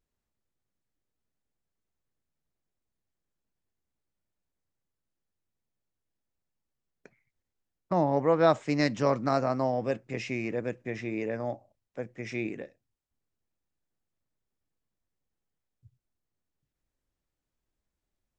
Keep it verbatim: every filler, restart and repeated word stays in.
No, proprio a fine giornata no, per piacere, per piacere, no, per piacere.